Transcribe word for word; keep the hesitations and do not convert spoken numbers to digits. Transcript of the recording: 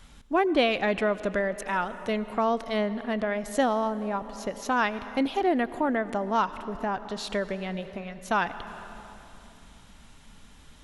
One day I drove the birds out, then crawled in under a sill on the opposite side and hid in a corner of the loft without disturbing anything inside.